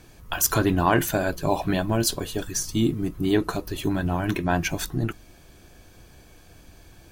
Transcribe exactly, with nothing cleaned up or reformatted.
Als Kardinal feierte er auch mehrmals Eucharistie mit neokatechumenalen Gemeinschaften in